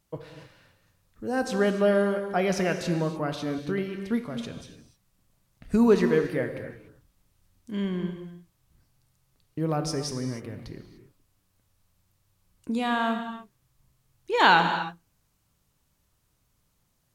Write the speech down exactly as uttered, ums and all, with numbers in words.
That's Riddler. I guess I got two more questions. Three three questions. Who was your favorite character? Mm. You're allowed to say Selena again, too. Yeah. Yeah.